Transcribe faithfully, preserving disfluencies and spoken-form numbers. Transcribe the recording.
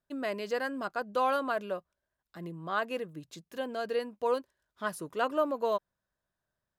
मॅनेजरान म्हाका दोळो मारलो आनी मागीर विचित्र नदरेन पळोवन हांसूंक लागलो मगो.